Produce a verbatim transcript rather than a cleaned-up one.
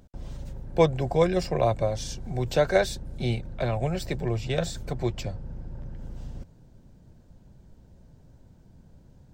Pot dur coll o solapes, butxaques i, en algunes tipologies, caputxa.